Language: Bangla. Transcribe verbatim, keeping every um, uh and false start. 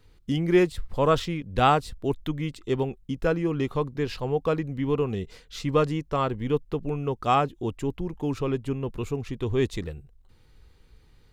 ইংরেজ, ফরাসি, ডাচ, পর্তুগিজ এবং ইতালীয় লেখকদের সমকালীন বিবরণে শিবাজি তাঁর বীরত্বপূর্ণ কাজ ও চতুর কৌশলের জন্য প্রশংসিত হয়েছিলেন।